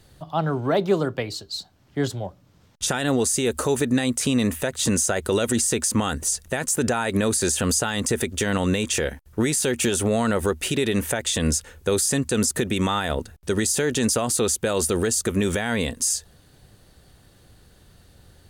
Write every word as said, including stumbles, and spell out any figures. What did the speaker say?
on a regular basis. Here's more. China will see a COVID nineteen infection cycle every six months. That's the diagnosis from scientific journal Nature. Researchers warn of repeated infections, though symptoms could be mild. The resurgence also spells the risk of new variants.